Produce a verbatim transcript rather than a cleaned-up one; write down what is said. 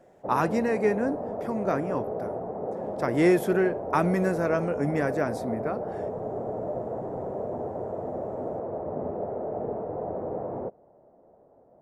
악인에게는 평강이 없다. 자, 예수를 안 믿는 사람을 의미하지 않습니다.